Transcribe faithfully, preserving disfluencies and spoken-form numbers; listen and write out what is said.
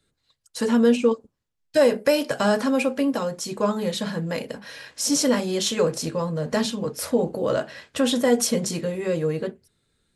所以他们说，对，北岛，呃，他们说冰岛的极光也是很美的，新西兰也是有极光的，但是我错过了，就是在前几个月有一个